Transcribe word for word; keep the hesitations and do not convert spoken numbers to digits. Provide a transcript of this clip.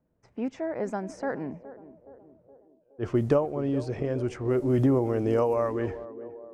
The future is uncertain. If we don't want to use the hands, which we do when we're in the O R, we